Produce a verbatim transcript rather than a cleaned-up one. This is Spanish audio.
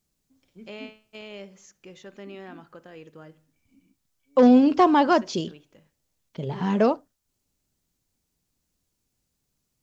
Es que yo tenía una mascota virtual. Un No sé si Tamagotchi. tuviste. Claro.